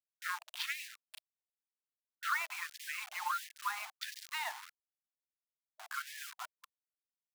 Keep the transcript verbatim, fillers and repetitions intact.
Previously, you were enslaved to sin.